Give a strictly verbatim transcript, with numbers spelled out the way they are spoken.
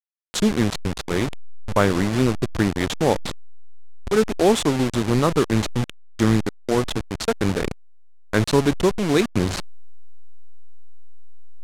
too instantly by reason of the previous cause, but it also loses another instant during the course of the second day, and so the total lateness